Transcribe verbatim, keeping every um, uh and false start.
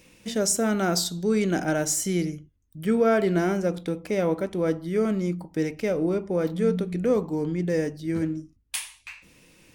Kisha sana asubuhi na alasiri. Jua linaanza kutokea wakati wa jioni kupelekea uwepo wa joto kidogo mida ya jioni.